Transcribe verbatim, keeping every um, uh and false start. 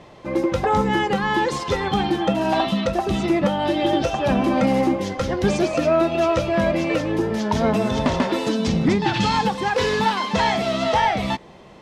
No verás que vuelva, será y estaré, siempre se hace otro cariño. Y las manos arriba, hey, hey.